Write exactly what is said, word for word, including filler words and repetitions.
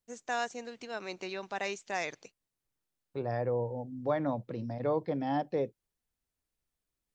¿Qué estaba haciendo últimamente, John, para distraerte? Claro, bueno, primero que nada te